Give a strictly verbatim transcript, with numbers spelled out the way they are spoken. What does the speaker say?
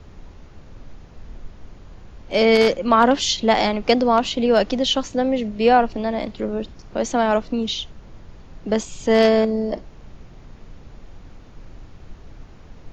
أه معرفش، لا يعني بجد معرفش ليه، واكيد الشخص ده مش بيعرف ان انا انتروفيرت، هو لسه ما يعرفنيش. بس أه